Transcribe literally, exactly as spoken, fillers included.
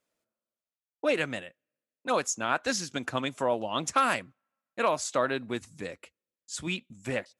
Wait a minute. No, it's not. This has been coming for a long time. It all started with Vic. Sweet Vic.